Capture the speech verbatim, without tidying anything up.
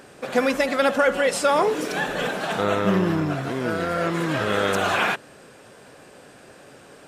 Can we think of an appropriate song? Um... um...